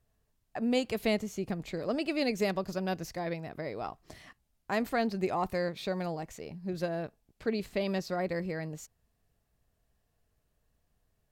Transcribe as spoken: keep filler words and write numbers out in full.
make a fantasy come true. Let me give you an example because I'm not describing that very well. I'm friends with the author Sherman Alexie, who's a pretty famous writer here in this.